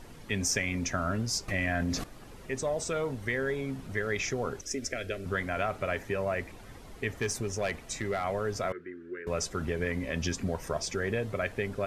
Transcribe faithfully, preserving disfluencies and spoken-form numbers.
insane turns, and it's also very, very short. It seems kind of dumb to bring that up, but I feel like if this was like two hours, I would be way less forgiving and just more frustrated. But I think like